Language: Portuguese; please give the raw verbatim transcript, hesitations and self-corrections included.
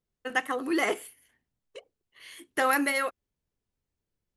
daquela mulher. Então é meio